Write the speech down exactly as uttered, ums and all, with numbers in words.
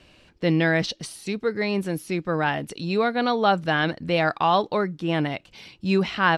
The Nourish Super Greens and Super Reds. You are going to love them. They are all organic. You have